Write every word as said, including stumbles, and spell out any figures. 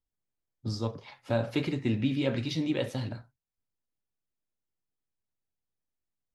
بالظبط. ففكره البي في ابلكيشن دي بقت سهله.